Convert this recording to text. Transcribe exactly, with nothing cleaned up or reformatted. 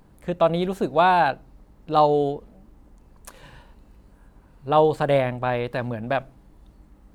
คือตอนนี้รู้สึกว่าเราเราแสดงไปแต่เหมือนแบบ